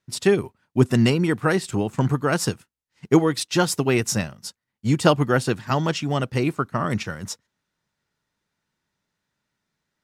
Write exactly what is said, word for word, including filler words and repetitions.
too, with the Name Your Price tool from Progressive. It works just the way it sounds. You tell Progressive how much you want to pay for car insurance,